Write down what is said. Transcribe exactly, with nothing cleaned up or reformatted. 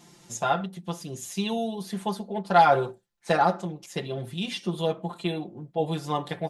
sabe? Tipo assim, se, o, se fosse o contrário, será também que seriam vistos ou é porque o povo islâmico é